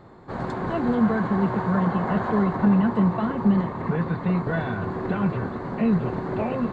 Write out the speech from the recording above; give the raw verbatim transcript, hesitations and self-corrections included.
I'm Bloomberg Felicia Parenti. That story is coming up in five minutes. This is Steve Grant. Dodgers, Angels, all